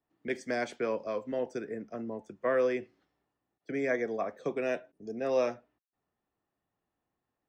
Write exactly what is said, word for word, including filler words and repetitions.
mixed mash bill of malted and unmalted barley. To me, I get a lot of coconut, vanilla,